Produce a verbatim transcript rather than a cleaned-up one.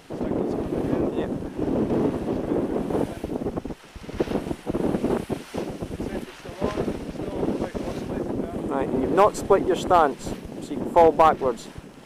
Нет. Right, and you've not split your stance, so you can fall backwards.